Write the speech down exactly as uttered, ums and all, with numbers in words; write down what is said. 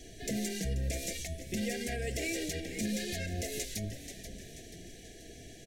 Y en Medellín